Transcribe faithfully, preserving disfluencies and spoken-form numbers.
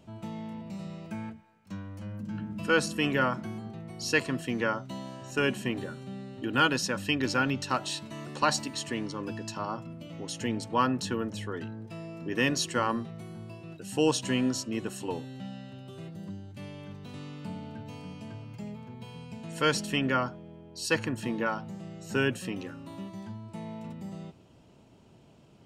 First finger, second finger, third finger. You'll notice our fingers only touch the plastic strings on the guitar, or strings one, two and three. We then strum the four strings near the floor. First finger, second finger, third finger.